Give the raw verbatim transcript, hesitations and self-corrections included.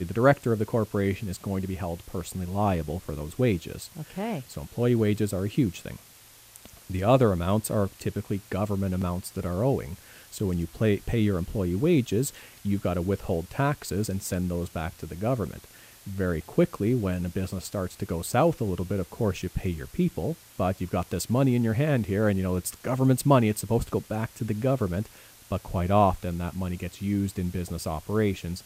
The director of the corporation is going to be held personally liable for those wages. Okay. So employee wages are a huge thing. The other amounts are typically government amounts that are owing. So when you pay, pay your employee wages, you've got to withhold taxes and send those back to the government. Very quickly, when a business starts to go south a little bit, of course you pay your people, but you've got this money in your hand here, and you know it's the government's money. It's supposed to go back to the government, but quite often that money gets used in business operations